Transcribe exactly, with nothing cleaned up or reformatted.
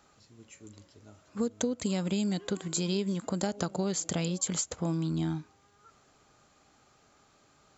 Вот тут я время, тут в деревне, куда такое строительство у меня.